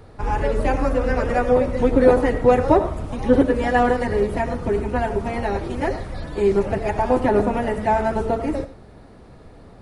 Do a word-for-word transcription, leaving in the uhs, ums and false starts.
A revisarnos de una manera muy, muy curiosa el cuerpo, incluso tenía la hora de revisarnos, por ejemplo, a la mujer en la vagina, eh, nos percatamos que a los hombres les estaban dando toques.